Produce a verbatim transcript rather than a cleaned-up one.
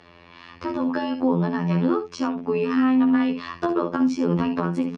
Theo thống kê của Ngân hàng Nhà nước, trong quý hai năm nay, tốc độ tăng trưởng thanh toán dịch